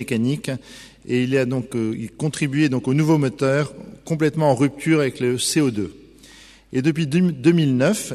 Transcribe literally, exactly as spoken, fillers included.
mécanique. Et il a donc euh, il contribué donc au nouveau moteur complètement en rupture avec le C O deux. Et depuis deux mille neuf,